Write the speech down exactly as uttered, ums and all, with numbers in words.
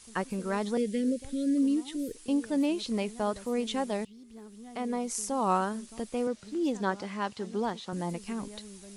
I congratulated them upon the mutual inclination they felt for each other, and I saw that they were pleased not to have to blush on that account.